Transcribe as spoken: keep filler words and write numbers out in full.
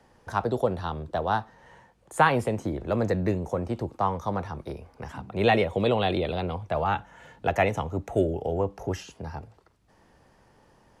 ครับให้ทุกคนทำแต่ว่าสร้าง incentive แล้วมันจะดึงคนที่ถูกต้องเข้ามาทำเองนะครับอันนี้รายละเอียดคงไม่ลงรายละเอียดแล้วกันเนาะแต่ว่าหลักการที่สองคือ pull over push นะครับ